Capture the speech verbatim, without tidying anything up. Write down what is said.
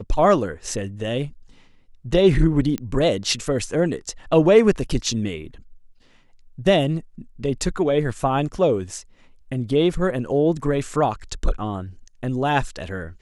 "A parlor," said they. "They who would eat bread should first earn it. Away with the kitchen maid." Then they took away her fine clothes, and gave her an old grey frock to put on, and laughed at her.